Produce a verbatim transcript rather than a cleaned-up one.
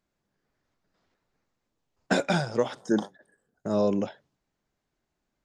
رُحت ال آه والله.